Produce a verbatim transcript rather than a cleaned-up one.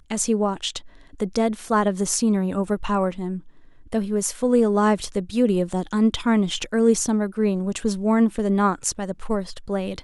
As he watched, the dead flat of the scenery overpowered him, though he was fully alive to the beauty of that untarnished early summer green which was worn for the nonce by the poorest blade.